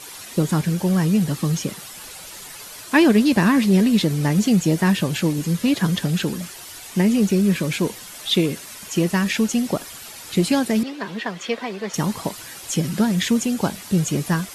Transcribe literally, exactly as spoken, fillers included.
有造成宫外孕的风险。而有着一百二十年历史的男性结扎手术已经非常成熟了。男性节育手术是结扎输精管，只需要在阴囊上切开一个小口，剪断输精管并结扎。